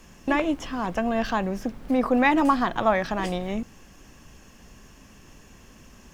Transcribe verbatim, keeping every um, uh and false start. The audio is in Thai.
น่าอิจฉาจังเลยค่ะรู้สึกมีคุณแม่ทำอาหารอร่อยขนาดนี้